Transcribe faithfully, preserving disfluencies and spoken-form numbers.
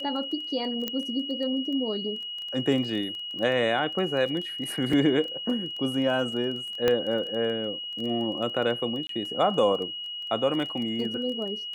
tava pequeno, não consegui fazer muito molho. Entendi. É, ai, pois é, é muito difícil. Cozinhar, às vezes, é, é, é uma tarefa muito difícil. Eu adoro. Adoro minha Eu comida. também gosto.